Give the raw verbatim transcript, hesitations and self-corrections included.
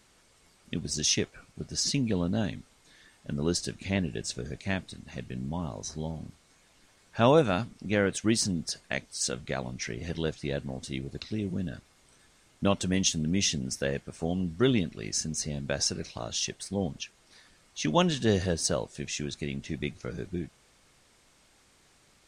It was the ship with the singular name, and the list of candidates for her captain had been miles long. However, Garrett's recent acts of gallantry had left the Admiralty with a clear winner, not to mention the missions they had performed brilliantly since the Ambassador-class ship's launch. She wondered to herself if she was getting too big for her boot.